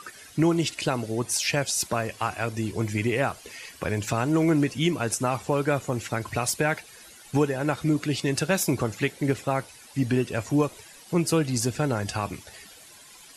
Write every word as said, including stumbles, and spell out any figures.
Nur nicht Klamroths Chefs bei A R D und W D R. Bei den Verhandlungen mit ihm als Nachfolger von Frank Plasberg wurde er nach möglichen Interessenkonflikten gefragt, wie Bild erfuhr, und soll diese verneint haben.